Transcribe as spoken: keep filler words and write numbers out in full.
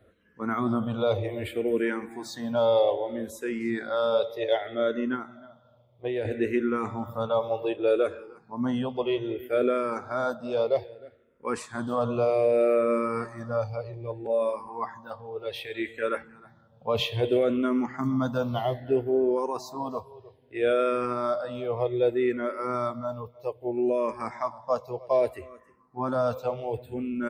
ونعوذ بالله من شرور أنفسنا ومن سيئات أعمالنا من يهده الله فلا مضل له ومن يضلل فلا هادي له وأشهد أن لا إله إلا الله وحده لا شريك له وأشهد أن محمدًا عبده ورسوله يا أيها الذين آمنوا اتقوا الله حق تقاته ولا تموتن